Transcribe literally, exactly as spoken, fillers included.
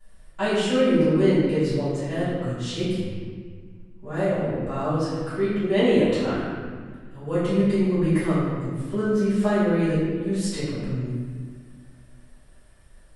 I assure you the wind gives one's head a good shaking. My old boughs have creaked many a time. Now what do you think will become of the flimsy finery that you stick up in